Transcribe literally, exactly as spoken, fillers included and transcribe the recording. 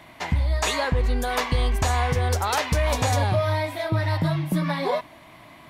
The original gangsta, real heartbreaker. All the boys, they wanna come to my